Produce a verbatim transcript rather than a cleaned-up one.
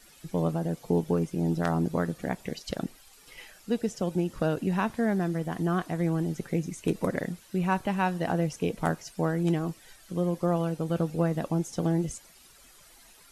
full of other cool Boiseans are on the board of directors too. Lucas told me, quote, "You have to remember that not everyone is a crazy skateboarder. We have to have the other skate parks for, you know, the little girl or the little boy that wants to learn to